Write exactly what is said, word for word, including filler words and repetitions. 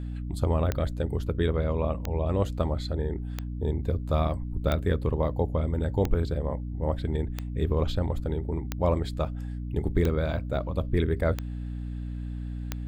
Mutta samaan aikaan sitten, kun sitä pilveä ollaan, ollaan ostamassa, niin, niin tota, kun tämä tietoturva koko ajan menee kompleksimmaksi, niin ei voi olla semmoista niin kuin valmista niin kuin pilveä, että ota pilvi käy.